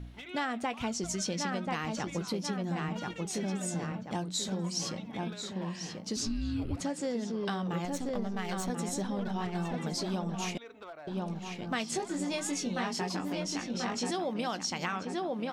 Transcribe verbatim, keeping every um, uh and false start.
那在开始之前，先跟大家讲，我最近跟大家讲，我车子要出险，要出险，就是车子啊、呃，买了车，我们买了车子之后的话呢，我们是用权，用权。买车子这件事情也要小小分享一下。其实我没有想要，其实我没有。